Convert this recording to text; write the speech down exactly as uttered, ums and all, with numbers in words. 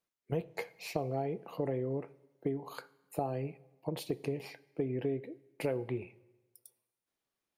Mhic, llongau, chwaraewr, buwch, thai, pontsticyll, beirnig, drewgi.